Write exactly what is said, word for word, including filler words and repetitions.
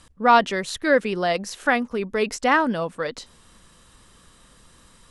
Roger Scurvy Legs frankly breaks down over it.